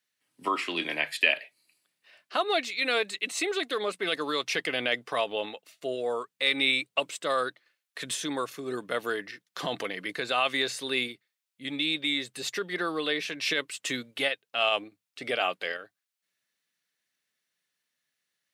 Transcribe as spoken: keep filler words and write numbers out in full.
virtually the next day. How much, you know, it, it seems like there must be like a real chicken and egg problem for any upstart consumer food or beverage company, because obviously you need these distributor relationships to get um, to get out there.